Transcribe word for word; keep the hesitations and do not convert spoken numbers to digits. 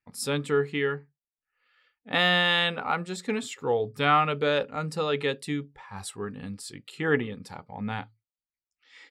on center here. And I'm just going to scroll down a bit until I get to password and security and tap on that.